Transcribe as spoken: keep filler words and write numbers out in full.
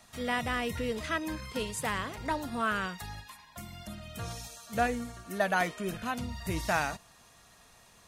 là đài truyền thanh thị xã Đông Hòa. Đây là đài truyền thanh thị xã